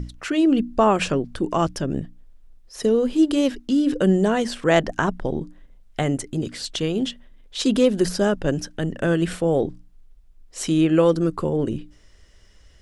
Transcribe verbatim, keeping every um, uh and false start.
extremely partial to autumn, so he gave Eve a nice red apple, and in exchange she gave the serpent an early fall. See Lord Macaulay.